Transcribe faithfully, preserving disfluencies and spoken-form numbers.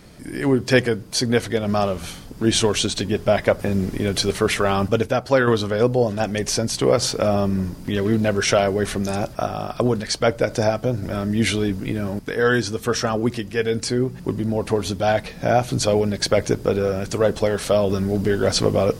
It would take a significant amount of resources to get back up in, you know, to the first round. But if that player was available and that made sense to us, um, you know, we would never shy away from that. Uh, I wouldn't expect that to happen. Um, usually, you know, the areas of the first round we could get into would be more towards the back half, and so I wouldn't expect it. But uh, if the right player fell, then we'll be aggressive about it.